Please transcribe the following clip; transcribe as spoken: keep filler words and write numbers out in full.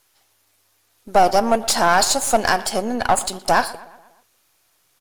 Bei der Montage von Antennen auf dem Dach